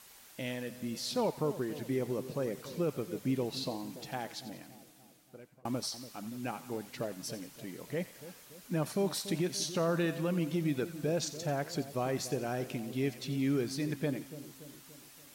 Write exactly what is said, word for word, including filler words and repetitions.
And it'd be so appropriate to be able to play a clip of the Beatles song Taxman. But I promise I'm not going to try and sing it to you, okay? Now, folks, to get started, let me give you the best tax advice that I can give to you as independent